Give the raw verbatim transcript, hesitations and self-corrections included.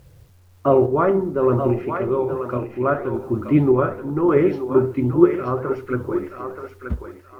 El guany de l'amplificador calculat en contínua no és l'obtingut a altres freqüències.